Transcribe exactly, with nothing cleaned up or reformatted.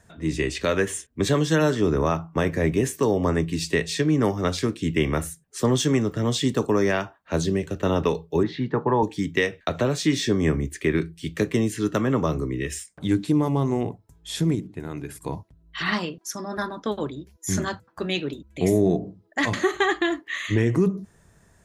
ディージェー 石川です。むしゃむしゃラジオでは毎回ゲストをお招きして趣味のお話を聞いています。その趣味の楽しいところや始め方など美味しいところを聞いて新しい趣味を見つけるきっかけにするための番組です。ゆきママの趣味って何ですか？はい、その名の通りスナック巡りです。うん、おー、あ、巡っ